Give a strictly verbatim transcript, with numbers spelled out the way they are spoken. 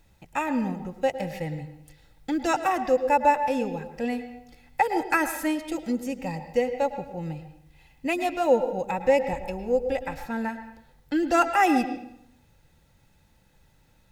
anɔ ɖoƒe eve me. Ŋdɔ ado kaba eye wòaklẽ. Enu asẽ tso ŋdi gade ƒe ƒoƒo me. Nenye be wòƒo abe ga ewo kple afã la, ŋdɔ ayi